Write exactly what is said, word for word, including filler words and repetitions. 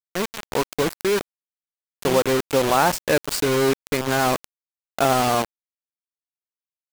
or close to it. So whether the last episode came out um,